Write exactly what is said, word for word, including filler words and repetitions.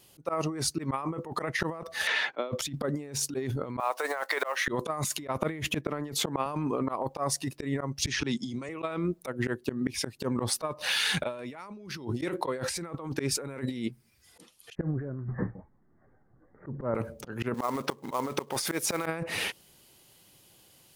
komentářů, jestli máme pokračovat, případně jestli máte nějaké další otázky. Já tady ještě teda něco mám na otázky, které nám přišly e-mailem, takže k těm bych se chtěl dostat. Já můžu. Jirko, jak jsi na tom ty s energií? Ještě můžem. Super, takže máme to, máme to posvěcené.